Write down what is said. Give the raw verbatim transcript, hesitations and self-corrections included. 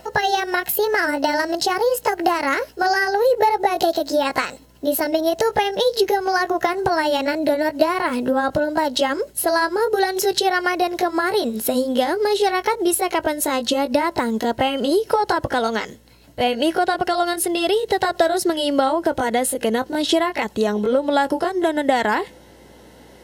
upaya maksimal dalam mencari stok darah melalui berbagai kegiatan. Di samping itu, P M I juga melakukan pelayanan donor darah dua puluh empat jam selama bulan suci Ramadan kemarin, sehingga masyarakat bisa kapan saja datang ke P M I Kota Pekalongan. P M I Kota Pekalongan sendiri tetap terus mengimbau kepada segenap masyarakat yang belum melakukan donor darah